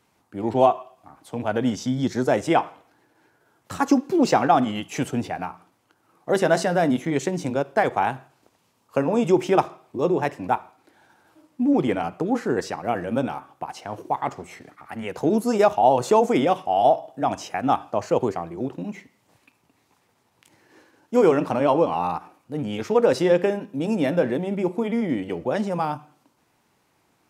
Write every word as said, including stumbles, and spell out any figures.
比如说啊，存款的利息一直在降，他就不想让你去存钱呐。而且呢，现在你去申请个贷款，很容易就批了，额度还挺大。目的呢，都是想让人们呢把钱花出去啊，你投资也好，消费也好，让钱呢到社会上流通去。又有人可能要问啊，那你说这些跟明年的人民币汇率有关系吗？